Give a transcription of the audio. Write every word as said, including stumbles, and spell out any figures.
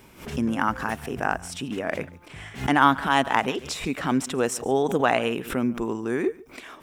in the Archive Fever studio. An archive addict who comes to us all the way from Bulu,